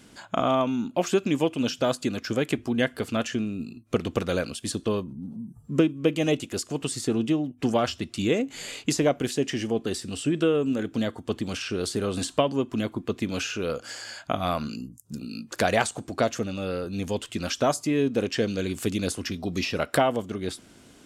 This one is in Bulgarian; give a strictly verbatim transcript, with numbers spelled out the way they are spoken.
Общо нивото на щастие на човек е по някакъв начин предопределено. В смисъл, то е бе генетика. С каквото си се родил, това ще ти е. И сега при все, че живота е синусоида, нали, по някой път имаш сериозни спадове, по някой път имаш а, така рязко покачване на нивото ти на щастие. Да речем, нали, в един случай губиш ръка, в другия